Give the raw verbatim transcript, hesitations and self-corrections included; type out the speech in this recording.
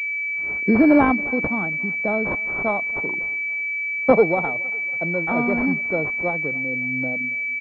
Who's in the lamp full time? Who does Shark Tooth? Oh wow! And then, oh, I guess he does Dragon in um,